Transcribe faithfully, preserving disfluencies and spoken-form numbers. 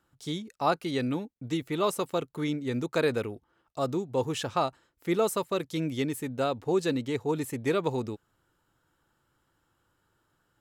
Key ಆಕೆಯನ್ನು the philosopher queen ಎಂದು ಕರೆದರು, ಅದು ಬಹುಶಃ ಫಿಲಾಸಫರ್ ಕಿಂಗ್ ಎನಿಸಿದ್ದ ಭೋಜನಿಗೆ ಹೋಲಿಸಿದ್ದಿರಬಹುದು.